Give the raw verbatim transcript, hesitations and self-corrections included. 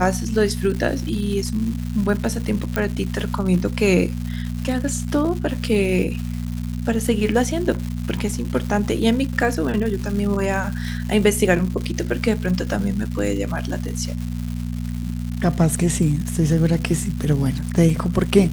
haces, lo disfrutas y es un, un buen pasatiempo para ti, te recomiendo que, que hagas todo para que para seguirlo haciendo, porque es importante. Y en mi caso, bueno, yo también voy a, a investigar un poquito porque de pronto también me puede llamar la atención. Capaz que sí, estoy segura que sí, pero bueno, te digo por qué.